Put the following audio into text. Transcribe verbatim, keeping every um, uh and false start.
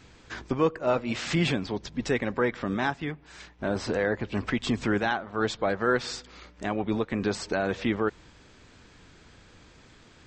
The book of Ephesians. We'll be taking a break from Matthew, as Eric has been preaching through that verse by verse, and we'll be looking just at a few verses.